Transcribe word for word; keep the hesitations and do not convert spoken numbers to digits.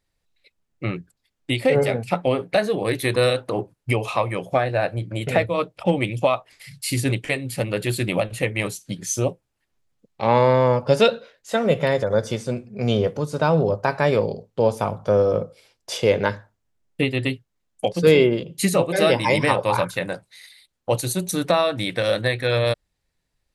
嗯，你可以讲嗯，他我，但是我会觉得都有好有坏的。你你太嗯，过透明化，其实你变成的就是你完全没有隐私哦。哦，可是像你刚才讲的，其实你也不知道我大概有多少的钱呐、对对对，我不知，所以其实我不知道这样也还你里面有好吧。多少钱呢，我只是知道你的那个。